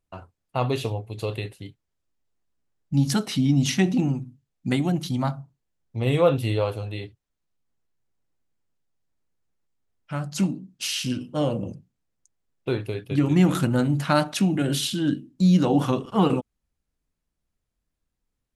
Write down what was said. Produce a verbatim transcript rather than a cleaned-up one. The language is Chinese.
啊，他为什么不坐电梯？你这题你确定没问题吗？没问题哦，兄弟。他住十二楼，对对对有没有对对，可能他住的是一楼和二楼？